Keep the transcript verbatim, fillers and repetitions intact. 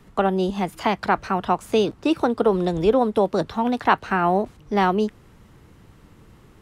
กรณีแฮชแท็กคลับเฮาส์ท็อกซิกที่คนกลุ่มหนึ่งได้รวมตัวเปิดห้องในคลับเฮาส์แล้วมี